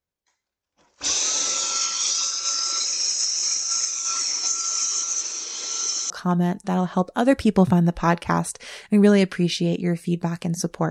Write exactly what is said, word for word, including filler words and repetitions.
Comment. That'll help other people find the podcast. We really appreciate your feedback and support.